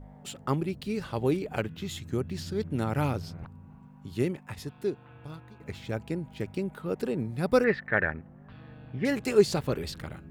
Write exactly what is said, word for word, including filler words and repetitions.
اوس امریکی ہوٲیی اڈچہِ سیکورٹی سۭتۍ ناراض ییٚمۍ اسہ تہٕ باقٕے ایشیا کٮ۪ن چیکنگ خٲطرٕ نیبر ٲسۍ کڑان ییٚلہ تہ أسۍ سفر ٲسۍ کران۔